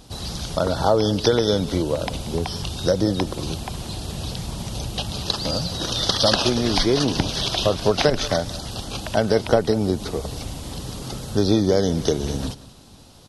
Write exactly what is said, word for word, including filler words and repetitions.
and how intelligent you are. Yes, that is the proof. Huh? Something is given for protection and they're cutting the throat. This is their intelligence.